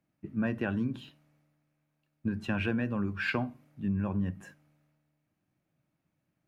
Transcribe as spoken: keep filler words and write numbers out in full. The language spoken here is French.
Maeterlinck ne tient jamais dans le champ d'une lorgnette.